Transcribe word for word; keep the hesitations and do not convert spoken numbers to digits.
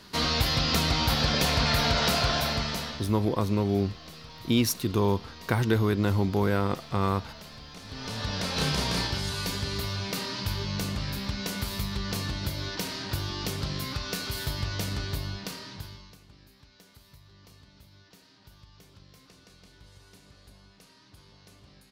Znovu a znovu ísť do každého jedného boja a